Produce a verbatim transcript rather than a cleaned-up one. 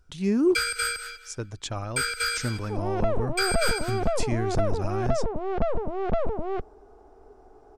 you?" said the child, trembling all over, and with tears in his eyes.